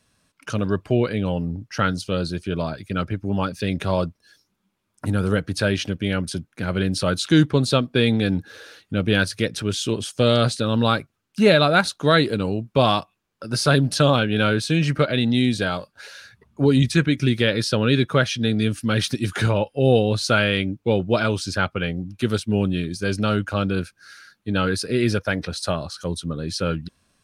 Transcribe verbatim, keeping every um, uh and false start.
kind of reporting on transfers, if you like. You know, people might think, oh, you know, the reputation of being able to have an inside scoop on something and, you know, being able to get to a source first. And I'm like, yeah, like that's great and all. But at the same time, you know, as soon as you put any news out, what you typically get is someone either questioning the information that you've got or saying, well, what else is happening? Give us more news. There's no kind of, you know, it's, it is a thankless task ultimately. So